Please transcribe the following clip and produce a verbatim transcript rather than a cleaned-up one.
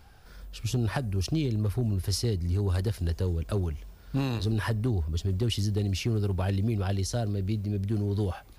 باش نحدوا شنو هي المفهوم الفساد اللي هو هدفنا توا الاول. لازم نحدوه باش ما نبداوش زاد نمشيو نضربوا على اليمين وعلى اليسار ما بيدي ما بدون وضوح.